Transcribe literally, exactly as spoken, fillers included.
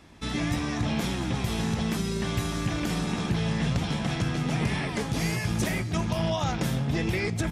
You can't take no more. You need to